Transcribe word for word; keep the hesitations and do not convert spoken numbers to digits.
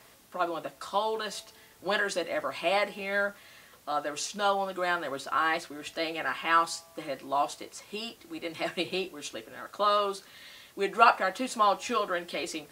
probably one of the coldest winters they'd ever had here. Uh, there was snow on the ground, there was ice. We were staying in a house that had lost its heat. We didn't have any heat, we were sleeping in our clothes. We had dropped our two small children, Casey and